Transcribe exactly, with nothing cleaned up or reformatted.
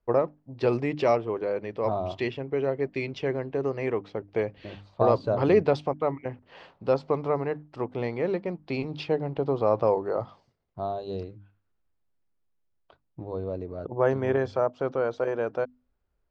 थोड़ा जल्दी चार्ज हो जाए, नहीं तो आप हाँ। स्टेशन पे जाके तीन छः घंटे तो नहीं रुक सकते। नहीं, थोड़ा फास्ट भले ही चार्जिंग। दस पंद्रह मिनट, दस पंद्रह मिनट रुक लेंगे, लेकिन तीन छः घंटे तो ज़्यादा हो गया। हाँ यही, वही वाली बात। तो भाई मेरे हम्म। हिसाब से तो ऐसा ही रहता है।